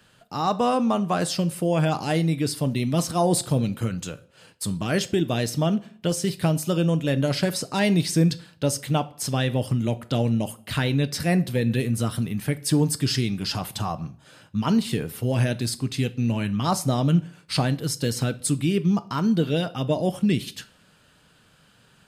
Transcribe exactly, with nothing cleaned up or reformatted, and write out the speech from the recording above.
Aber man weiß schon vorher einiges von dem, was rauskommen könnte. Zum Beispiel weiß man, dass sich Kanzlerin und Länderchefs einig sind, dass knapp zwei Wochen Lockdown noch keine Trendwende in Sachen Infektionsgeschehen geschafft haben. Manche vorher diskutierten neuen Maßnahmen scheint es deshalb zu geben, andere aber auch nicht.